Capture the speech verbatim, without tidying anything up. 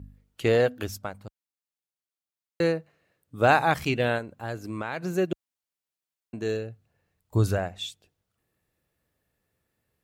که قسمت و اخیراً از مرز دو گذشت.